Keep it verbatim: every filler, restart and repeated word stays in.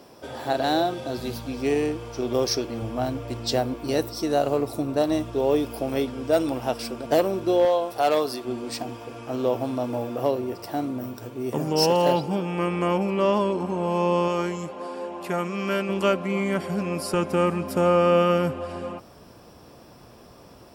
حرم از یکدیگه جدا شدیم و من به جمعیتی که در حال خوندن دعای کمیل بودن ملحق شدم. در اون دعا فرازی به گوشم خورد: اللهم مولای کم من قبیح اللهم مولای کم من قبیح سترته.